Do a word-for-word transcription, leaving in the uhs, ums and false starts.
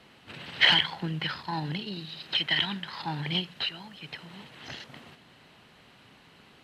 فرخنده خانه ای که در آن خانه جای توست.